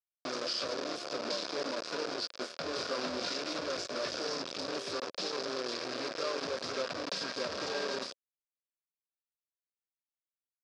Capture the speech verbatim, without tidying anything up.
Шалус, табаком, отрывочкой в кожу. Не бери нас на понт, мусор подлый. Не дал я в гробу тебя клоус.